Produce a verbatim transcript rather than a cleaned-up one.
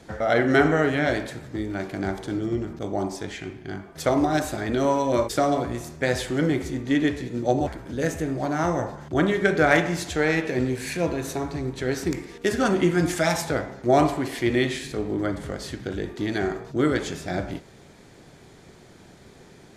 I remember, yeah, it took me like an afternoon, the one session, yeah. Thomas, I know some of his best remix, he did it in almost less than one hour. When you got the idea straight and you feel there's something interesting, it's going even faster. Once we finished, so we went for a super late dinner, we were just happy.